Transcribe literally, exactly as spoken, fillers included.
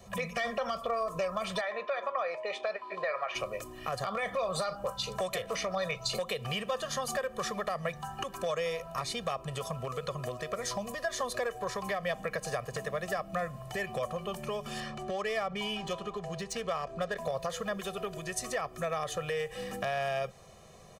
ঠিক টাইমটা মাত্র দেড় মাস যায়নি তো এখনো, এই তেইশ তারিখ দেড় মাস হবে। আমরা একটু অবজার্ভ করছি, একটু সময় নিচ্ছি। ওকে, নির্বাচন সংস্কারের প্রসঙ্গটা আমরা একটু পরে আসি, বা আপনি যখন বলবেন তখন বলতেই পারেন। সংবিধান সংস্কারের প্রসঙ্গে আমি আপনার কাছে জানতে চাইতে পারি যে আপনাদের গঠনতন্ত্র পরে আমি যতটুকু বুঝেছি বা আপনাদের কথা শুনে আমি যতটুকু বুঝেছি যে আপনারা আসলে